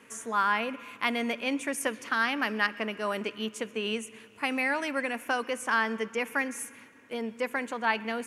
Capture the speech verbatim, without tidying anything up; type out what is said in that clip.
slide. And in the interest of time, I'm not going to go into each of these. Primarily, we're going to focus on the difference in differential diagnosis